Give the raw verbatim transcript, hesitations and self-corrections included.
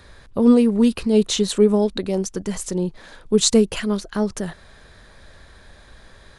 Only weak natures revolt against the destiny which they cannot alter.